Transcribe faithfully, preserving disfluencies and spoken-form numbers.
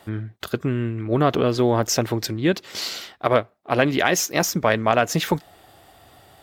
im dritten Monat oder so hat es dann funktioniert. Aber allein die ersten beiden Male hat es nicht funktioniert.